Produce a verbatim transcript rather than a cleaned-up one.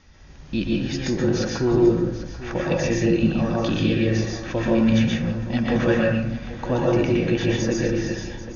It is to a school for excellence in all key areas for management and providing quality education services.